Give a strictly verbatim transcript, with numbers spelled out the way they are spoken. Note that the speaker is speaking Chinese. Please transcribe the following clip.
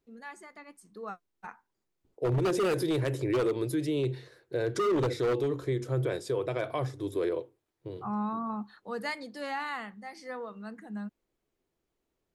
你们那儿现在大概几度啊？我们那现在最近还挺热的，我们最近呃中午的时候都是可以穿短袖，大概二十度左右。嗯。哦，我在你对岸，但是我们可能